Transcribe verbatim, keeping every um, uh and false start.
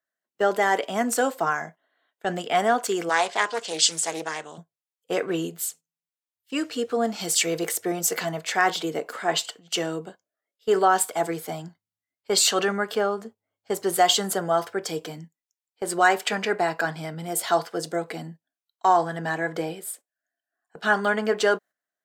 Bildad and Zophar, from the N L T Life Application Study Bible. It reads, "Few people in history have experienced the kind of tragedy that crushed Job. He lost everything. His children were killed, his possessions and wealth were taken, his wife turned her back on him, and his health was broken, all in a matter of days. Upon learning of Job,